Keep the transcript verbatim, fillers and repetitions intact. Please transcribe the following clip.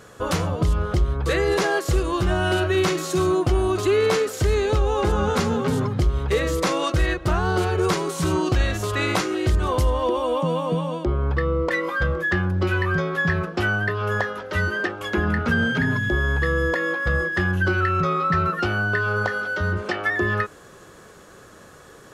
de la ciudad y su bullicio, esto deparó su destino.